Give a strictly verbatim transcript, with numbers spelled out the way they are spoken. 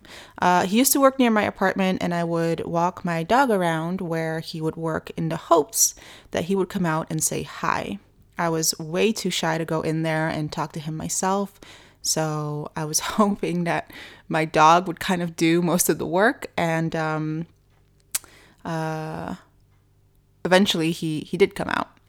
Uh, he used to work near my apartment, and I would walk my dog around where he would work in the hopes that he would come out and say hi. I was way too shy to go in there and talk to him myself, so I was hoping that my dog would kind of do most of the work, and um, uh, eventually he, he did come out.